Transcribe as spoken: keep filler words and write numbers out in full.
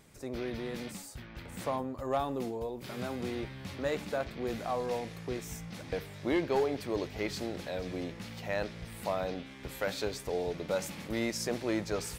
Ingredients from around the world, and then we make that with our own twist. If we're going to a location and we can't find the freshest or the best, we simply just